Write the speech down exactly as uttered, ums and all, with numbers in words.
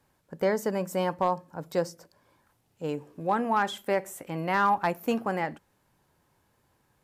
But there's an example of just a one wash fix, and now I think when that